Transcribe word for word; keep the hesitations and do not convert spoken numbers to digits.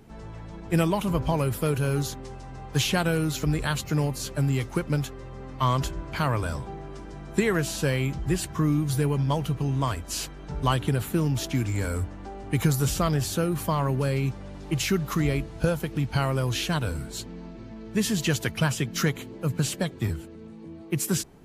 In a lot of Apollo photos, the shadows from the astronauts and the equipment aren't parallel. Theorists say this proves there were multiple lights, like in a film studio. Because the sun is so far away, it should create perfectly parallel shadows. This is just a classic trick of perspective. It's the